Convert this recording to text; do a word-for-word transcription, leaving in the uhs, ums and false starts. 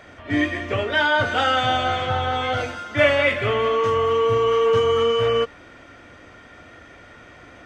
Ito lamang, grade